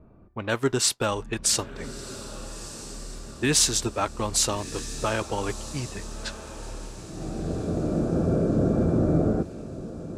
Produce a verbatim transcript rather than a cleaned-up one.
whenever the spell hits something. This is the background sound of Diabolic Edict.